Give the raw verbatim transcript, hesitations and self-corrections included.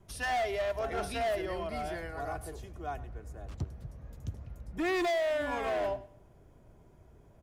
sei, eh, voglio sei ora. Eh. quarantacinque anni per Sergio. Dilo!